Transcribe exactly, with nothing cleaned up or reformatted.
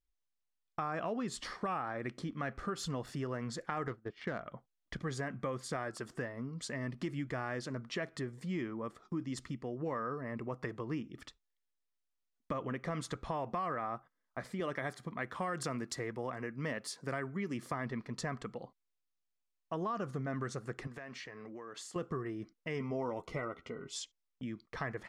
I always try to keep my personal feelings out of the show, to present both sides of things and give you guys an objective view of who these people were and what they believed. But when it comes to Paul Bara, I feel like I have to put my cards on the table and admit that I really find him contemptible. A lot of the members of the convention were slippery, amoral characters. You kind of